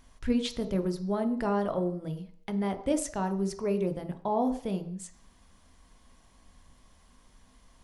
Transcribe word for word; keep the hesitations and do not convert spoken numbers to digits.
preached that there was one God only, and that this God was greater than all things.